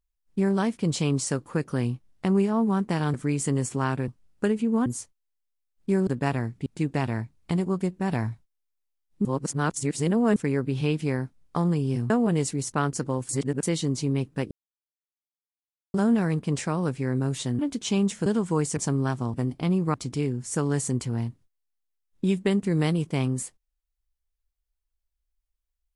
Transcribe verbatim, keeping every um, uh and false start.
Your life can change so quickly, and we all want that on reason is louder, but if you want you're the better, do better, and it will get better. It's not no one for your behavior, only you. No one is responsible for the decisions you make, but you alone are in control of your emotion. And to change for little voice at some level than any right to do, so listen to it. You've been through many things.